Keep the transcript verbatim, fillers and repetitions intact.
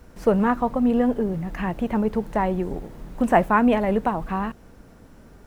ส่วนมากเขาก็มีเรื่องอื่นนะคะที่ทำให้ทุกข์ใจอยู่คุณสายฟ้ามีอะไรหรือเปล่าคะ